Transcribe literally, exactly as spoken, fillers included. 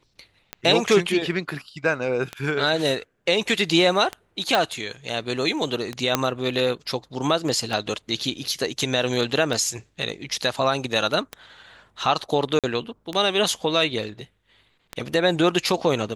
En Yok çünkü kötü iki bin kırk ikiden evet. yani en kötü D M R iki atıyor. Yani böyle oyun mu olur? D M R böyle çok vurmaz mesela dörtte iki, iki, iki mermi öldüremezsin. Yani üçte falan gider adam. Hardcore'da öyle olur. Bu bana biraz kolay geldi. Ya bir de ben dördü çok oynadım.